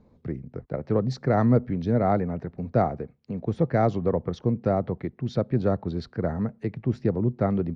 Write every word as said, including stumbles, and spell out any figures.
sprint. Tratterò di Scrum più in generale in altre puntate. In questo caso darò per scontato che tu sappia già cos'è Scrum e che tu stia valutando di